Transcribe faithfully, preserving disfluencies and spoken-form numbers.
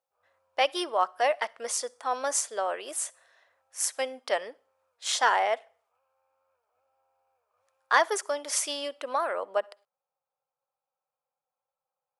Peggy Walker at Mister Thomas Lowry's, Swinton, Shire. I was going to see you tomorrow, but